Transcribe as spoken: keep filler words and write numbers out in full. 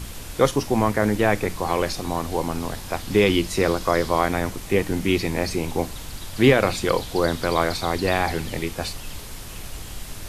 Joskus kun mä oon käynyt jääkiekkohallissa, mä oon huomannut, että D J:t siellä kaivaa aina jonkun tietyn biisin esiin, kun vierasjoukkueen pelaaja saa jäähyn, eli tästä